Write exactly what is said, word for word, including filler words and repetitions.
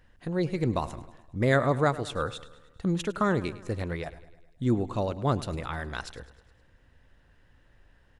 Henry Higginbotham, Mayor of Raffleshurst, to Mister Carnegie, said Henrietta. You will call at once on the Ironmaster.